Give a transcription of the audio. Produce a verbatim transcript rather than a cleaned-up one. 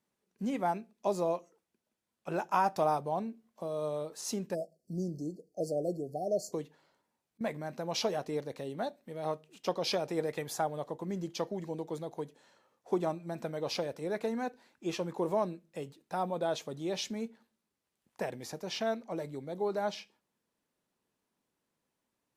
Nyilván az a, általában uh, szinte mindig az a legjobb válasz, hogy megmentem a saját érdekeimet, mivel ha csak a saját érdekeim számolnak, akkor mindig csak úgy gondolkoznak, hogy hogyan mentem meg a saját érdekeimet, és amikor van egy támadás vagy ilyesmi, természetesen a legjobb megoldás